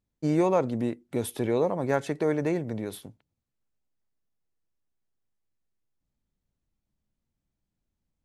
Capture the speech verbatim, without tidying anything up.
yiyorlar gibi gösteriyorlar ama gerçekte öyle değil mi diyorsun?